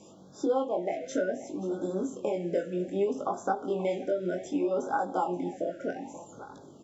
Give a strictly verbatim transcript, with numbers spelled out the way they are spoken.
Here the lectures, readings, and the reviews of supplemental materials are done before class.